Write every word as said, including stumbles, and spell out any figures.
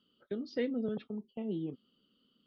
Eu não sei mais ou menos como que é aí.